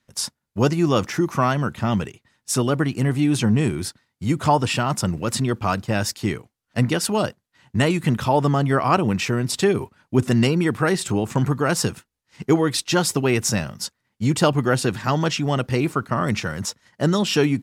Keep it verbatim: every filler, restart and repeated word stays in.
Whether you love true crime or comedy, celebrity interviews or news, you call the shots on what's in your podcast queue. And guess what? Now you can call them on your auto insurance too with the Name Your Price tool from Progressive. It works just the way it sounds. You tell Progressive how much you want to pay for car insurance, and they'll show you